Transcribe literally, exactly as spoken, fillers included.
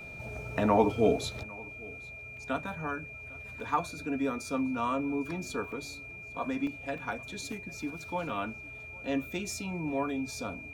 and all the holes. It's not that hard. The house is going to be on some non-moving surface, about maybe head height, just so you can see what's going on, and facing morning sun.